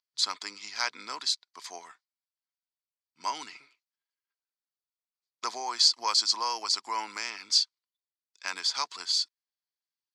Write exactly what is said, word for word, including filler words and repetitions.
something he hadn't noticed before. Moaning. The voice was as low as a grown man's, and as helpless